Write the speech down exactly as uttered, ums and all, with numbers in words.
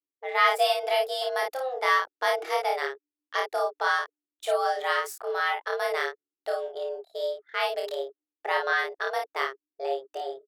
ꯔꯥꯖꯦꯟꯗ꯭ꯔꯒꯤ ꯃꯇꯨꯡꯗ ꯄꯟꯊꯗꯅ ꯑꯇꯣꯞꯄ ꯆꯣꯜ ꯔꯥꯖꯀꯨꯃꯥꯔ ꯑꯃꯅ ꯇꯨꯡ ꯏꯟꯈꯤ ꯍꯥꯏꯕꯒꯤ ꯄ꯭ꯔꯃꯥꯟ ꯑꯃꯠꯇ ꯂꯩꯇꯦ꯫